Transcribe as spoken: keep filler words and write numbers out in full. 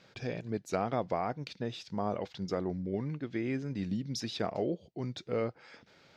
mit Sarah Wagenknecht mal auf den Salomonen gewesen. Die lieben sich ja auch und äh,